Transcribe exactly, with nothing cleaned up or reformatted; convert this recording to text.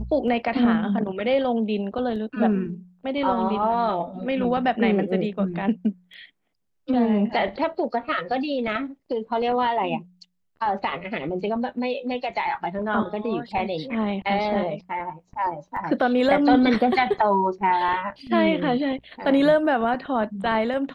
ปลูกในกระถางอะค่ะหนูไม่ได้ลงดินก็เลยรู้แบบไม่ได้ลงดินแบบไม่รู้ว่าแบบไหนมันจะดีกว่ากันใช่แต่ค่ะถ้าปลูกกระถางก็ดีนะคือเขาเรียกว่าอะไรอ่ะเออสารอาหารมันจะก็ไม่ไม่ไม่กระจายออกไปข้างนออ๋อกมันก็จะอยู่แค่ใช่ในเนี้ยใช่เออค่ะใช่ใช่ใช่ใช่คือตอนนี้แต่เริ่ม ต้นมันก็จะโตช้า ใช่อืมค่ะใช่ตอนนี้เริ่มแบบว่าถอดใจเริ่ม